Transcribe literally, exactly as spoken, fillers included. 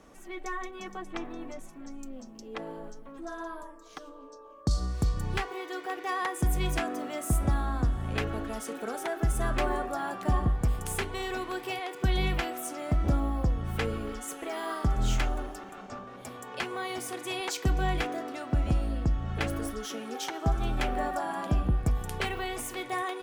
Свидание последней весны, я плачу. Я приду, когда зацветет весна и покрасит в розовый собой облака. Соберу букет полевых цветов и спрячу. И мое сердечко болит от любви. Просто слушай, ничего мне не говори. Первое свидание.